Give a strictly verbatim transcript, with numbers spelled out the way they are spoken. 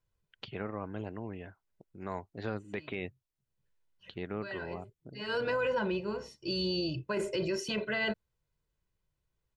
Quiero robarme la novia. No, eso de Sí. que quiero Bueno, es, robar. tiene dos mejores amigos y pues ellos siempre